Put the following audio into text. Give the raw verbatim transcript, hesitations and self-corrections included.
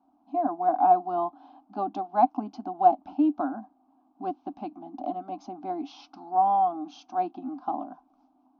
here, where I will go directly to the wet paper with the pigment, and it makes a very strong, striking color.